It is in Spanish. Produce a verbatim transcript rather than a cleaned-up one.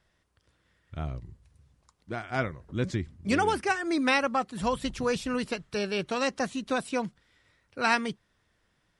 Um, I, I don't know. Let's see. You know what's gotten me mad about this whole situation, Luis, de, de toda esta situación? La